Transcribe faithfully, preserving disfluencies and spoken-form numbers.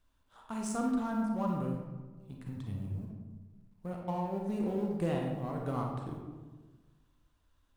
I sometimes wonder, he continued, where all the old gang are gone to.